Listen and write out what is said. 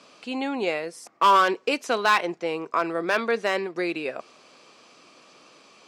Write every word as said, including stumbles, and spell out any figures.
Ricky Nunez on It's a Latin Thing on Remember Then Radio.